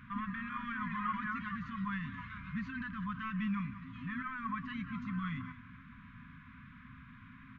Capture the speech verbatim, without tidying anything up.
Kobabelo oyo kolobo tika biso boye. Biso nde tofota bino. Lelo oyo botiaki kiti boye.